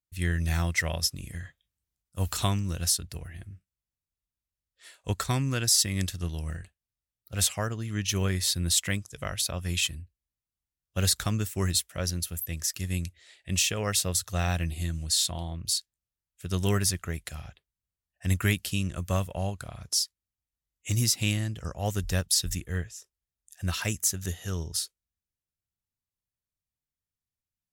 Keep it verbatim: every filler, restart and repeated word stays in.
Savior now draws near. O come, let us adore him. O come, let us sing unto the Lord. Let us heartily rejoice in the strength of our salvation. Let us come before his presence with thanksgiving and show ourselves glad in him with psalms. For the Lord is a great God and a great King above all gods. In his hand are all the depths of the earth and the heights of the hills.